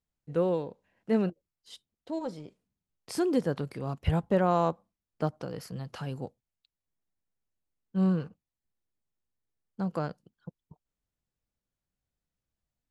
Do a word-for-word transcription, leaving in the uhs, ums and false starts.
ど、でも、し当時、住んでた時はペラペラだったですね、タイ語。うん。なんか、